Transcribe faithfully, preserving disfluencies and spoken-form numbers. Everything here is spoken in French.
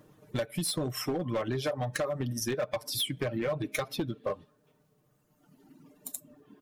La cuisson au four doit légèrement caraméliser la partie supérieure des quartiers de pommes.